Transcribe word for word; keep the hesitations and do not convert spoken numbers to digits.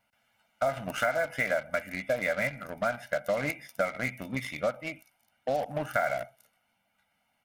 Els mossàrabs eren majoritàriament romans catòlics del ritu visigòtic o mossàrab.